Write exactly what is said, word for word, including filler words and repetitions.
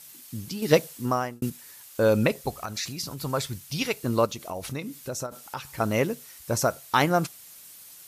direkt mein äh, MacBook anschließen und zum Beispiel direkt in Logic aufnehmen. Das hat acht Kanäle, das hat einwandfrei